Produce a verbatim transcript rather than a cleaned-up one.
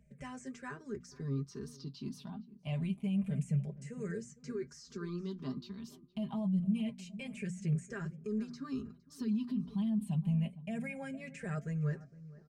A thousand travel experiences to choose from. Everything from simple tours to extreme adventures. And all the niche, interesting stuff in between. So you can plan something that everyone you're traveling with